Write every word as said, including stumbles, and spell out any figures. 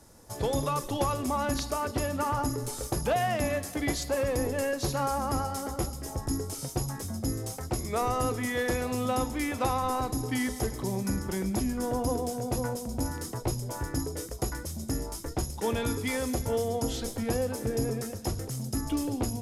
Toda tu alma está llena de tristeza. Nadie en la vida a ti te comprendió. Con el tiempo se pierde tu